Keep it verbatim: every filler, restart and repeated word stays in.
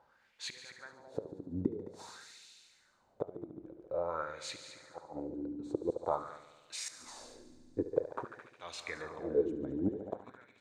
Siksi sanotaan, että askelet ylöspäin.